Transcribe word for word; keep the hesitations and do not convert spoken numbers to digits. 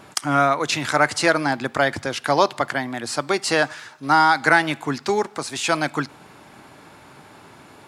очень характерное для проекта «Эшколот», по крайней мере, событие на грани культур, посвященное культуре.